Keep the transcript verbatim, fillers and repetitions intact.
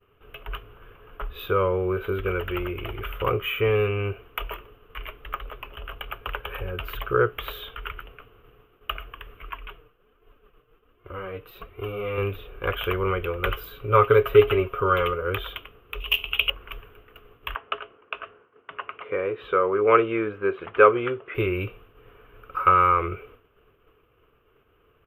So this is going to be function add scripts. Alright, and actually, what am I doing? That's not going to take any parameters. Okay, so we want to use this W P um,